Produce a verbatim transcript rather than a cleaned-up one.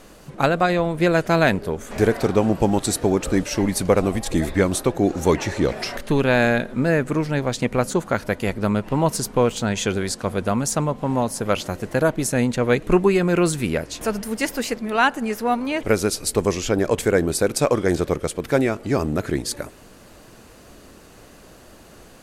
ale mają wiele talentów. Dyrektor Domu Pomocy Społecznej przy ulicy Baranowickiej w Białymstoku Wojciech Jocz. Które my w różnych właśnie placówkach, takich jak Domy Pomocy Społecznej, środowiskowe domy samopomocy, warsztaty terapii zajęciowej, próbujemy rozwijać. Co do dwudziestu siedmiu lat niezłomnie. Prezes Stowarzyszenia Otwierajmy Serca, organizatorka spotkania Joanna Kryńska.